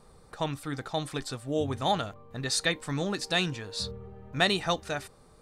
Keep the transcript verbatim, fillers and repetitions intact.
come through the conflicts of war with honor and escape from all its dangers. Many help their